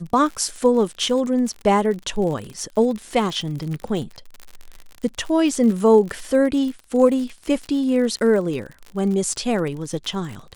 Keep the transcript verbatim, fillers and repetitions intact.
Box full of children's battered toys, old-fashioned and quaint. The toys in vogue thirty, forty, fifty years earlier, when Miss Terry was a child.